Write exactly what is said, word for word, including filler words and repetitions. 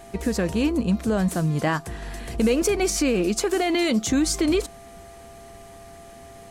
대표적인 인플루언서입니다. 맹진희 씨, 최근에는 주시드니